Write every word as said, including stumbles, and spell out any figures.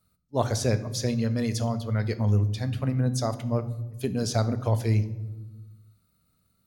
like I said, I've seen you many times when I get my little ten, twenty minutes after my fitness, having a coffee,